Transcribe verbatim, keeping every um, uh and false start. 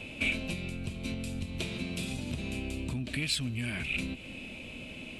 ¿Con qué soñar?